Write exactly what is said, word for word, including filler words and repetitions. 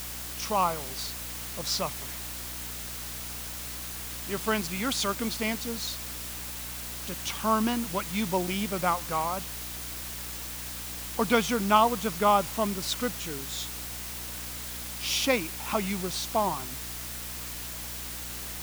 trials of suffering. Dear friends, do your circumstances determine what you believe about God? Or does your knowledge of God from the Scriptures shape how you respond